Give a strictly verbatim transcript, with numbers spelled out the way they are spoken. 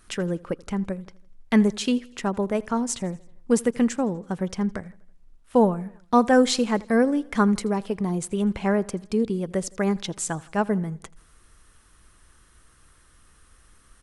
naturally quick-tempered, and the chief trouble they caused her was the control of her temper. For, although she had early come to recognize the imperative duty of this branch of self-government,